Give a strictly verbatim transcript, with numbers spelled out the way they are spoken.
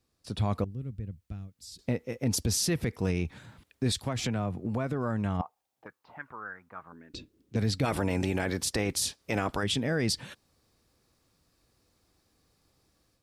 to talk a little bit about, and specifically, this question of whether or not the temporary government that is governing the United States in Operation Ares